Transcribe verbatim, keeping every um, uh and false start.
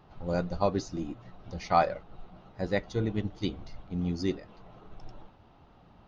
where the Hobbies live, the Shire, has actually been filmed in New Zealand.